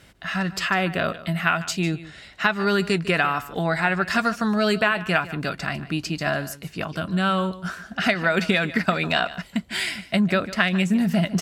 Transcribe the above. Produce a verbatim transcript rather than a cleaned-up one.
how to tie a goat and how to have a really good get off, or how to recover from a really bad get off in goat tying. B T Dubs, if y'all don't know, I rodeoed growing up, and goat tying is an event.